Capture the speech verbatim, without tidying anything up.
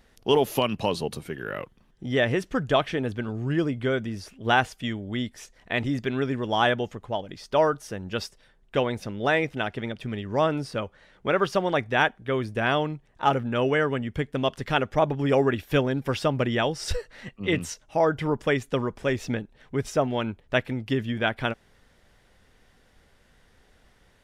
A little fun puzzle to figure out. Yeah, his production has been really good these last few weeks, and he's been really reliable for quality starts and just going some length, not giving up too many runs. So whenever someone like that goes down out of nowhere, when you pick them up to kind of probably already fill in for somebody else, mm-hmm. it's hard to replace the replacement with someone that can give you that kind of